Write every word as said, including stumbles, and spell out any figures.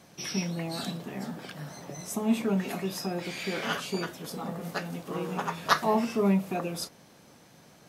between there and there. As long as you're on the other side of the keratin sheath, there's not going to be any bleeding. All the growing feathers